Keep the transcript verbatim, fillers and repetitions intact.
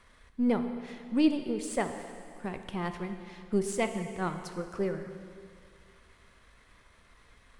No, read it yourself, cried Catherine, whose second thoughts were clearer.